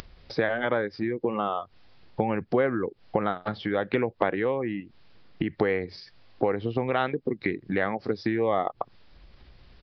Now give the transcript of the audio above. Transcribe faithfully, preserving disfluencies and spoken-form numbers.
sean agradecidos con la, con el pueblo, con la ciudad que los parió y, y pues por eso son grandes, porque le han ofrecido a,